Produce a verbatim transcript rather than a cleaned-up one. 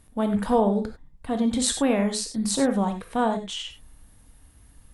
When cold, cut into squares and serve like fudge.